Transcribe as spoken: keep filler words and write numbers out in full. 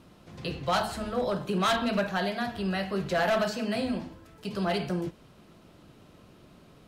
एक बात सुन लो और दिमाग में बैठा लेना कि मैं कोई जारा वसीम नहीं हूं कि तुम्हारी दम